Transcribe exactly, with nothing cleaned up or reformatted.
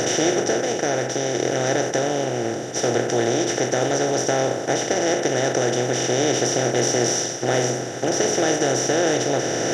Chico também, cara, que não era tão sobre política e tal, mas eu gostava, acho que é rap, né, Claudinho Bochecha, assim, esses mais, não sei se mais dançante, uma